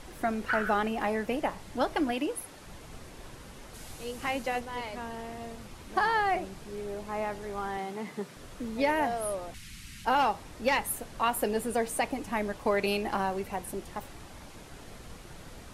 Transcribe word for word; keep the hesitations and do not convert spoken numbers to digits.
from Parvani Ayurveda. Welcome, ladies. Thank Hi, Jessica. Hi. Thank you. Hi, everyone. Yes. Hello. Oh, yes. Awesome. This is our second time recording. Uh, we've had some tough